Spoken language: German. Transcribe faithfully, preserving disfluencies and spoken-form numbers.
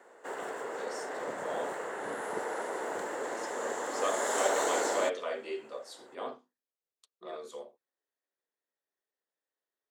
Sagen wir einfach mal zwei, drei Läden dazu, ja? Ja. So.